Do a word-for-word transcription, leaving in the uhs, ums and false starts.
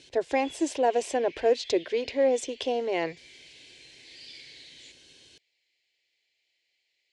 Sir Francis Levison approached to greet her as he came in.